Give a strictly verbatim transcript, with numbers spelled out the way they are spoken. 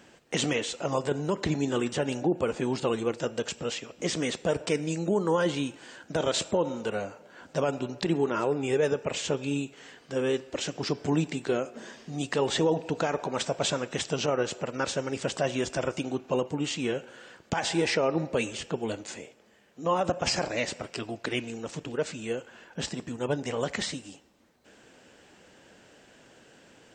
És més, en el de no criminalitzar ningú per fer ús de la llibertat d'expressió. És més, perquè ningú no hagi de respondre davant d'un tribunal, ni d'haver de perseguir, d'haver persecució política, ni que el seu autocar, com està passant aquestes hores per anar-se a manifestar i estar retingut per la policia, passi això en un país que volem fer. No ha de passar res perquè algú cremi una fotografia, estripi una bandera, la que sigui.